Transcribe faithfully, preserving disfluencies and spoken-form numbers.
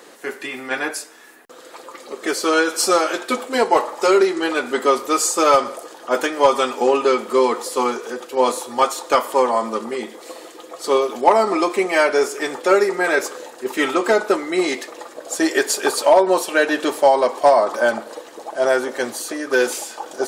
fifteen minutes. Okay, so it's uh, it took me about thirty minutes because this um, I think was an older goat, so it was much tougher on the meat. So what I'm looking at is in thirty minutes, if you look at the meat, see it's it's almost ready to fall apart, and and as you can see this, it's